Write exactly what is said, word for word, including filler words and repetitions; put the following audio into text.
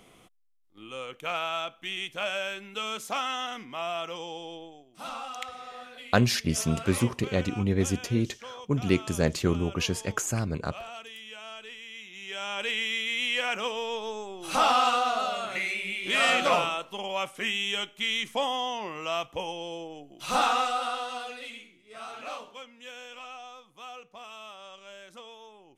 Le capitaine de Saint-Malo. Anschließend besuchte er die Universität und legte sein theologisches Examen ab.